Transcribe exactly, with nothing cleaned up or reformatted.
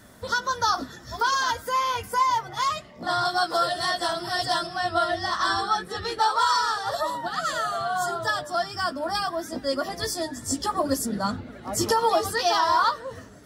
한 번 더. five, six, seven, eight. 너만 몰라 정말 정말 몰라. I want to be the one. 진짜 저희가 노래하고 있을 때 이거 해주시는지 지켜보겠습니다. 지켜보고 있을까요?